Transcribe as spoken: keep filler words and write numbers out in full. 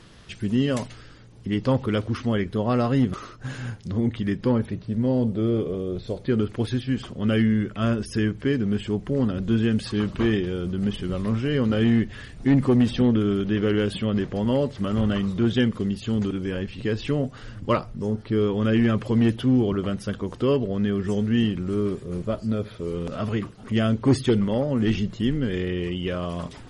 Je peux dire, il est temps que l'accouchement électoral arrive. Donc il est temps effectivement de euh, sortir de ce processus. On a eu un C E P de M. Oppon, on a un deuxième C E P euh, de M. Verlanger, on a eu une commission de, d'évaluation indépendante, maintenant on a une deuxième commission de, de vérification. Voilà, donc euh, on a eu un premier tour le vingt-cinq octobre, on est aujourd'hui le euh, vingt-neuf avril. Il y a un questionnement légitime et il y a